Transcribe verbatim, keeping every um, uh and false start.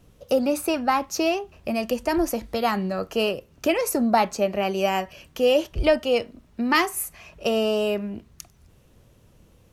en ese bache en el que estamos esperando, que, que no es un bache en realidad, que es lo que más... Eh,